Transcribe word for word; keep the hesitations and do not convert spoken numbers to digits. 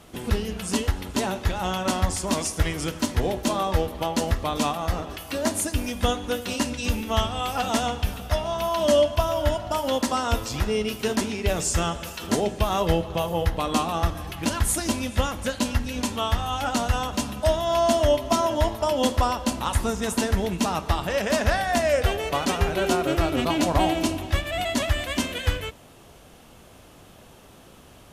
Frânze, ea cara s-o strânză. Opa, opa, opa la, că ți-mi bată inima. Opa, opa, opa, generică mireasa. Opa, opa, opa la, că ți-mi bată inima. Opa, opa, opa, astăzi este nunta ta. He, he, he!